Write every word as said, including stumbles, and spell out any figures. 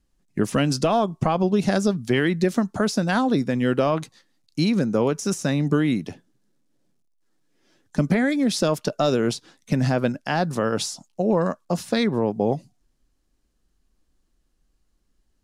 Your friend's dog probably has a very different personality than your dog, even though it's the same breed. Comparing yourself to others can have an adverse or a favorable